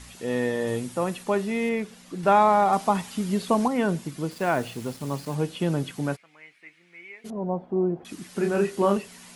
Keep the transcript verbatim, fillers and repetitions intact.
É, então a gente pode dar a partir disso amanhã. O que, que você acha dessa nossa rotina? A gente começa amanhã às seis e meia, os nossos os primeiros planos.